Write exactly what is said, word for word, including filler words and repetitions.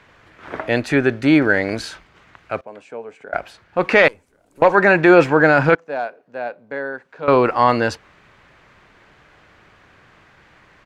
into the D-rings up on the shoulder straps. Okay, what we're going to do is we're going to hook that, that bare code on this